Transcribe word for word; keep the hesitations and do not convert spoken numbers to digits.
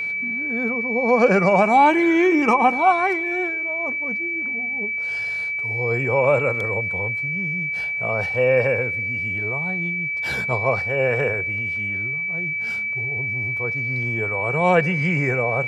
A heavy light, a heavy light.